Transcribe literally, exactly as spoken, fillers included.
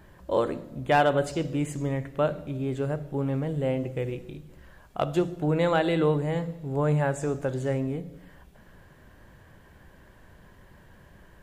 और ग्यारह बज के बीस मिनट पर ये जो है पुणे में लैंड करेगी। अब जो पुणे वाले लोग हैं वो यहाँ से उतर जाएंगे।